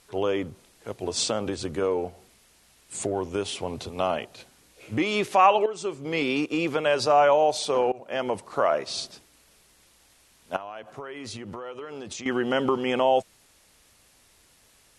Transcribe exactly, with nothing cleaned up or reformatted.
played a couple of Sundays ago for this one tonight. Be ye followers of me, even as I also am of Christ. Now I praise you, brethren, that ye remember me in all